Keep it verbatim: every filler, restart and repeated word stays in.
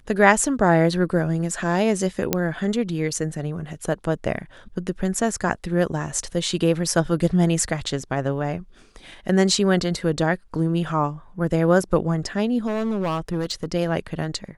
The grass and briars were growing as high as if it were a hundred years since anyone had set foot there, but the princess got through at last, though she gave herself a good many scratches by the way. And then she went into a dark, gloomy hall, where there was but one tiny hole in the wall through which the daylight could enter.